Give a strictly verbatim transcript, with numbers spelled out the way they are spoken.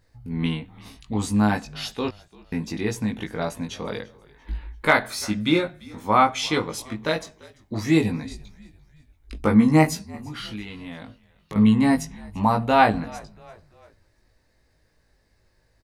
Узнать, что за интересный и прекрасный человек. Как в себе вообще воспитать уверенность, поменять мышление, поменять модальность.